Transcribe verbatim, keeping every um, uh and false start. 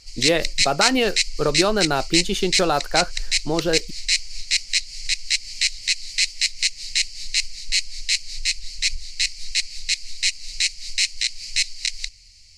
gdzie badanie robione na pięćdziesięciolatkach może